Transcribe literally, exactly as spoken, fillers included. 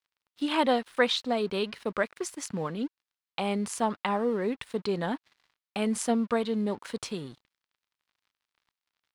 He had a fresh-laid egg for breakfast this morning, and some arrowroot for dinner, and some bread and milk for tea.